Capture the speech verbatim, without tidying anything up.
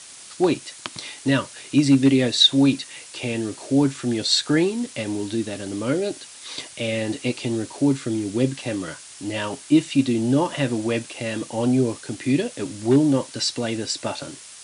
Sweet. Now, EasyVideo Suite can record from your screen, and we'll do that in a moment, and it can record from your web camera. Now, if you do not have a webcam on your computer, it will not display this button.